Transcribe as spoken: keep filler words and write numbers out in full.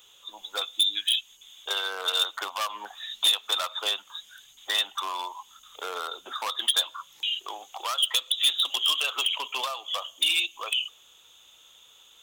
os desafios uh, que vamos ter pela frente dentro uh, dos próximos tempos. Eu acho que é preciso, sobretudo, é reestruturar o partido. Acho